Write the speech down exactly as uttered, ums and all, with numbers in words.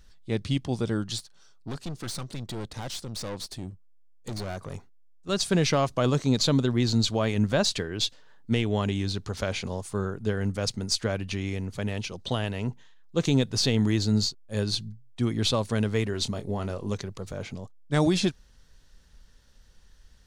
You had people that are just looking for something to attach themselves to. Exactly. Let's finish off by looking at some of the reasons why investors may want to use a professional for their investment strategy and financial planning, looking at the same reasons as do-it-yourself renovators might want to look at a professional. Now, we should